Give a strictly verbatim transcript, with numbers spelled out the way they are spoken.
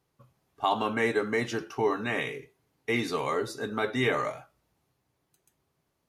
Palma made a major tournee, Azores and Madeira.